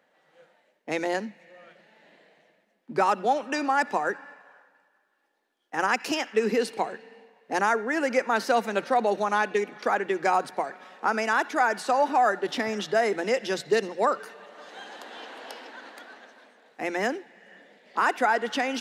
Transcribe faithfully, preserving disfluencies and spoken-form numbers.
Amen? God won't do my part, and I can't do his part. And I really get myself into trouble when I do try to do God's part. I mean, I tried so hard to change Dave, and it just didn't work. Amen? I tried to change